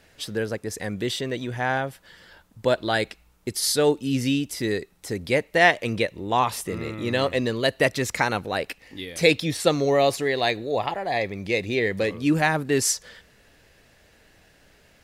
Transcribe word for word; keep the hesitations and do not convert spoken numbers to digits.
So there's like this ambition that you have, but like it's so easy to to get that and get lost in mm. it, you know, and then let that just kind of like yeah. take you somewhere else where you're like, whoa, how did I even get here? But you have this